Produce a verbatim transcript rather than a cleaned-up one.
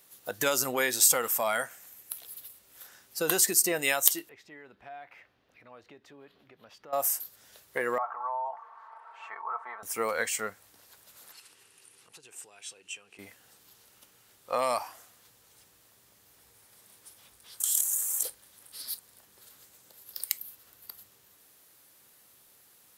a dozen ways to start a fire. So this could stay on the exterior of the pack. I can always get to it, get my stuff, ready to rock and roll. Shoot, what if we even throw extra? I'm such a flashlight junkie. Ugh.